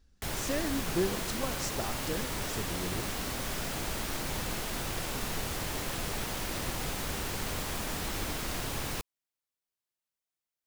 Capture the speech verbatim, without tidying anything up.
"Send Bill to us, Doctor," said the Idiot.